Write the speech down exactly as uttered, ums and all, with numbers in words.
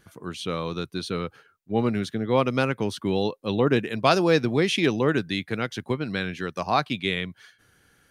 or so that there's a woman who's going to go out to medical school alerted. And by the way, the way she alerted the Canucks equipment manager at the hockey game